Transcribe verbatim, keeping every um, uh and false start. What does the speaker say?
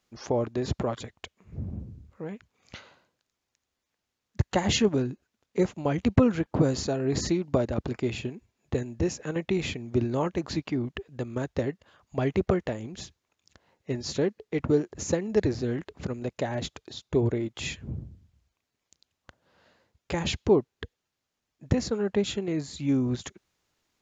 for this project, right? The cacheable, if multiple requests are received by the application, then this annotation will not execute the method multiple times. Instead, it will send the result from the cached storage. Cache put. This annotation is used